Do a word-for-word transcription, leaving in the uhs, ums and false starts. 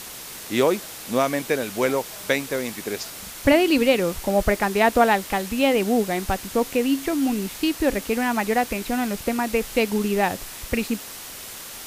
y hoy nuevamente en el vuelo veinte veintitrés. Freddy Libreros, como precandidato a la alcaldía de Buga, enfatizó que dicho municipio requiere una mayor atención en los temas de seguridad, principalmente